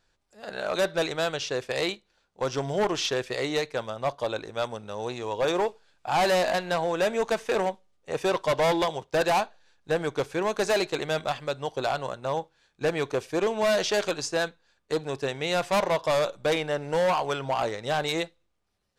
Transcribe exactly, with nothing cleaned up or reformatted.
يعني وجدنا الإمام الشافعي وجمهور الشافعية كما نقل الإمام النووي وغيره على أنه لم يكفرهم، فرقة ضالة مبتدعة لم يكفرهم، وكذلك الإمام أحمد نقل عنه أنه لم يكفرهم. وشيخ الإسلام ابن تيمية فرق بين النوع والمعين. يعني إيه؟